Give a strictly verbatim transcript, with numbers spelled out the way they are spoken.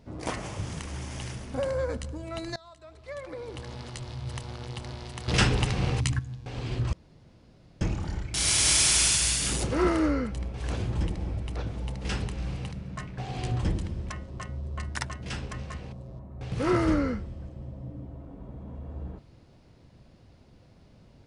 No, don't kill me.